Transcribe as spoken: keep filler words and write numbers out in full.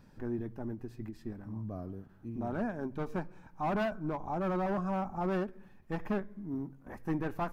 que directamente si quisiéramos. Vale. Y... ¿Vale? Entonces, ahora, no, ahora lo que vamos a, a ver es que mmm, esta interfaz